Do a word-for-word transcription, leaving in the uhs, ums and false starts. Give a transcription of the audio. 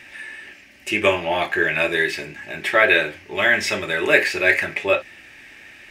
T-Bone Walker and others and, and try to learn some of their licks that I can play.